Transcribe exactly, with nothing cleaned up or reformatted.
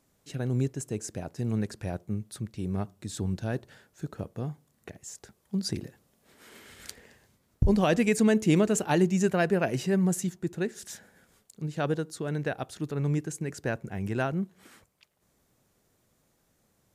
renommierteste Expertinnen und Experten zum Thema Gesundheit für Körper, Geist und Seele. Und heute geht es um ein Thema, das alle diese drei Bereiche massiv betrifft. Und ich habe dazu einen der absolut renommiertesten Experten eingeladen.